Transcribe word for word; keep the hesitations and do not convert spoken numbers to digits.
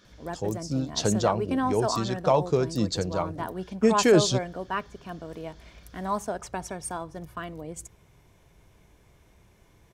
投资成长股，尤其是高科技成长股，因为确实。And also express ourselves and find ways